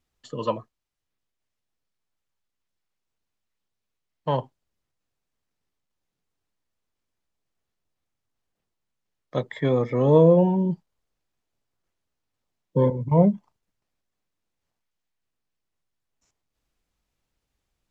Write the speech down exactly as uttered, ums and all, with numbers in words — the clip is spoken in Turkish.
İşte o zaman. Hı. Bakıyorum. Hı hı.